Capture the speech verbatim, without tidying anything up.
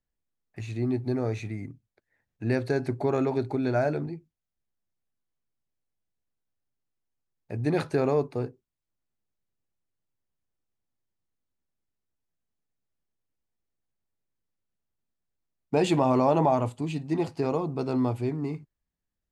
عشرين اتنين وعشرين، اللي هي بتاعت الكرة لغة كل العالم دي. اديني اختيارات طيب. ماشي، ما هو لو انا ما عرفتوش اديني اختيارات بدل ما فهمني.